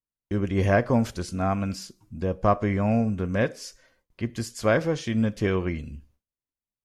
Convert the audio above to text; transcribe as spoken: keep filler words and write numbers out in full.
Über die Herkunft des Namens der Papillon de Metz gibt es zwei verschiedene Theorien.